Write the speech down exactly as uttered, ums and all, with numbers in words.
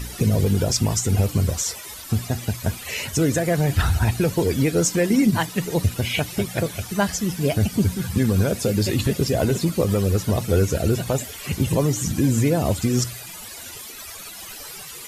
Genau, wenn du das machst, dann hört man das. So, ich sage einfach mal Hallo, Iris Berlin. Hallo. Du machst nicht mehr. Nee, man hört es ja. Ich finde das ja alles super, wenn man das macht, weil das ja alles passt. Ich freue mich sehr auf dieses